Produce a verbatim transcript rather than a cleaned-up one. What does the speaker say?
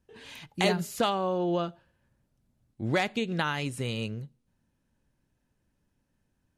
Yeah. And so recognizing